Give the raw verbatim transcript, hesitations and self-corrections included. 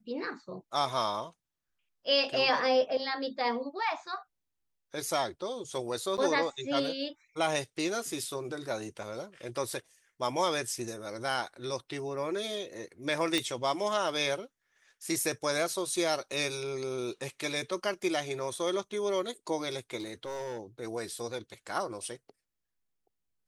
espinazo. Ajá. Eh, eh, eh, en la mitad es un hueso. Exacto, son huesos O sea, duros. En cambio, sí, las espinas sí son delgaditas, ¿verdad? Entonces, vamos a ver si de verdad los tiburones, eh, mejor dicho, vamos a ver si se puede asociar el esqueleto cartilaginoso de los tiburones con el esqueleto de huesos del pescado, no sé.